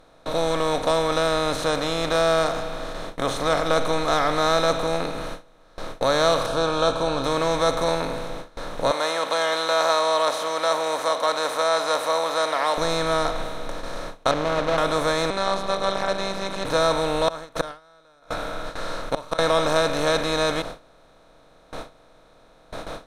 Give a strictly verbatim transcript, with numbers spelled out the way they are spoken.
قولوا قولا سديدا يصلح لكم أعمالكم ويغفر لكم ذنوبكم ومن يطع الله ورسوله فقد فاز فوزا عظيما. أما بعد فإن أصدق الحديث كتاب الله تعالى وخير الهدي هدي نبي